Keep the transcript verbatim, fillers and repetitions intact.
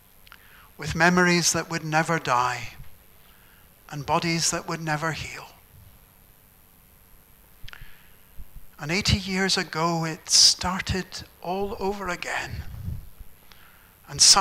with memories that would never die and bodies that would never heal. And eighty years ago, it started all over again. And